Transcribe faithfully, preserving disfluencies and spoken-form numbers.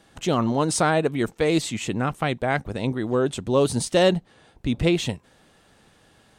Put you on one side of your face. You should not fight back with angry words or blows. Instead, be patient.